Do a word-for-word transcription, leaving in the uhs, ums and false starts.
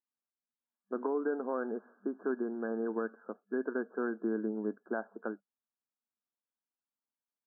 The golden horn is featured in many works of literature dealing with classical